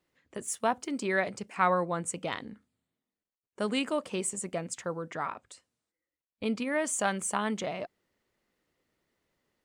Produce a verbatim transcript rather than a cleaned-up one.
that swept Indira into power once again. The legal cases against her were dropped. Indira's son Sanjay